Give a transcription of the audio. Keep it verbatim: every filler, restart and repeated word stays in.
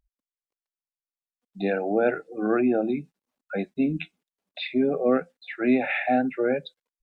There were really, I think, two or three hundred